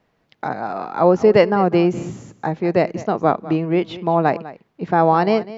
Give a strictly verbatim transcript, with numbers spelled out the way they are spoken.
uh I would say that nowadays I feel that it's not about being rich more like if I want it